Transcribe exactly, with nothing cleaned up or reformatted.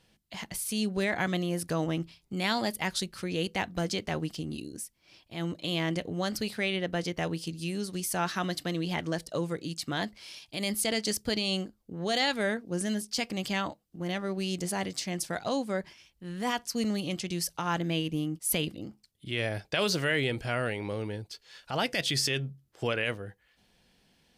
see where our money is going. Now let's actually create that budget that we can use. And, and once we created a budget that we could use, we saw how much money we had left over each month. And instead of just putting whatever was in this checking account whenever we decided to transfer over, that's when we introduced automating saving. Yeah, that was a very empowering moment. I like that you said whatever.